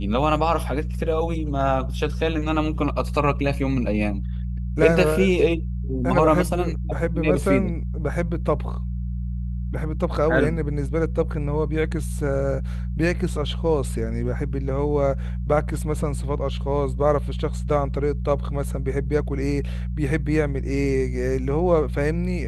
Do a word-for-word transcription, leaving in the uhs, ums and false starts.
يعني لو انا بعرف حاجات كتير قوي ما كنتش اتخيل ان انا ممكن اتطرق لها في يوم من الايام. لا انت في انا ايه انا مهارة بحب مثلا حابب بحب ان هي بتفيدك؟ مثلا بحب الطبخ. بحب الطبخ قوي، حلو. لان بالنسبه لي الطبخ ان هو بيعكس آه، بيعكس اشخاص. يعني بحب اللي هو بعكس مثلا صفات اشخاص، بعرف الشخص ده عن طريق الطبخ مثلا بيحب ياكل ايه، بيحب يعمل ايه، اللي هو فاهمني.